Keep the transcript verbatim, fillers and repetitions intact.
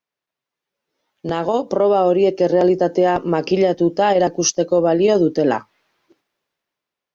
Nago proba horiek errealitatea makillatuta erakusteko balio dutela.